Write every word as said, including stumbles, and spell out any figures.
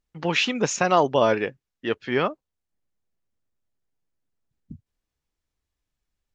Boşayım da sen al bari yapıyor.